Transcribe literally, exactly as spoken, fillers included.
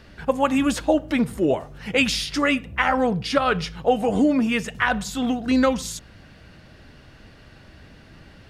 of what he was hoping for. A straight arrow judge over whom he has absolutely no